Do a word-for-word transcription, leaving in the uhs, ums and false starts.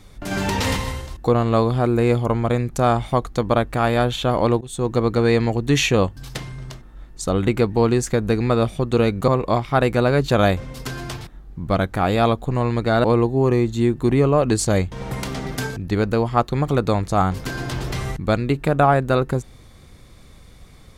kulan looga hadlayay horumarinta xogta barakacayaasha oo lagu soo gabagabeeyay Muqdisho. Saldhigga booliiska degmada Xudur ee gobol oo xariga laga jaray. Barakacayaal ku nool magaalada oo lagu wareejiyay guryo loo dhisay. Dibadda waxaad ku maqli doontaan bandhig ka dhacay dalka